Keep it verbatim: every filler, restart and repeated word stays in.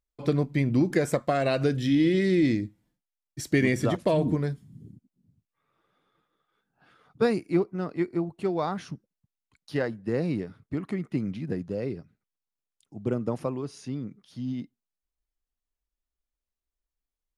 no Pinduca essa parada de experiência de palco, né? Bem, eu, não, eu, eu, o que eu acho que a ideia, pelo que eu entendi da ideia, o Brandão falou assim, que